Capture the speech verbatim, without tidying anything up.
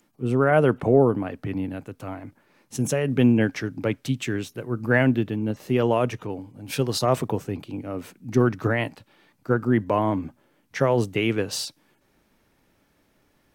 was rather poor in my opinion at the time, since I had been nurtured by teachers that were grounded in the theological and philosophical thinking of George Grant, Gregory Baum, Charles Davis,